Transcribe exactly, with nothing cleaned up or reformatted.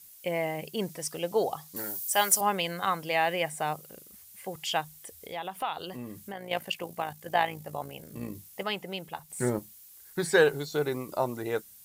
eh, inte skulle gå. Mm. Sen så har min andliga resa fortsatt i alla fall. Mm. Men jag förstod bara att det där inte var min, mm. det var inte min plats. Mm. Hur ser, hur ser din andlighet